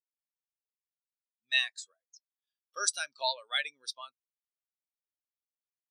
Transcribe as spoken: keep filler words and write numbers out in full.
Max writes, first-time caller writing a response.